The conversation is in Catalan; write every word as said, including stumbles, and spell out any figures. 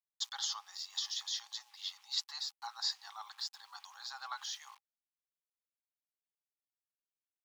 Les persones i associacions indigenistes han assenyalat l'extrema duresa de l'acció.